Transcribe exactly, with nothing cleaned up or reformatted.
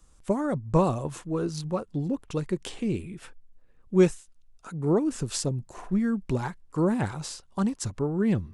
Far above was what looked like a cave, with a growth of some queer black grass on its upper rim.